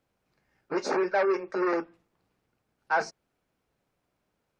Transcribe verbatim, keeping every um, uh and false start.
which will now include as